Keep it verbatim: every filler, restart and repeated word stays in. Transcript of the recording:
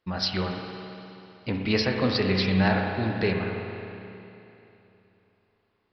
Información. Empieza con seleccionar un tema.